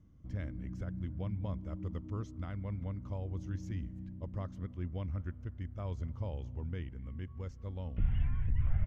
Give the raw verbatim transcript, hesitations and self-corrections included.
ten, exactly one month after the first nine one one call was received, approximately one hundred fifty thousand calls were made in the Midwest alone.